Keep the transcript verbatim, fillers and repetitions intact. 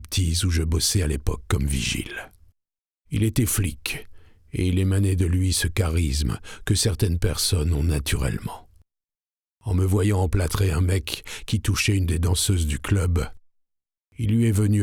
Tees où je bossais à l'époque comme vigile. Il était flic, et il émanait de lui ce charisme que certaines personnes ont naturellement. En me voyant emplâtrer un mec qui touchait une des danseuses du club, il lui est venu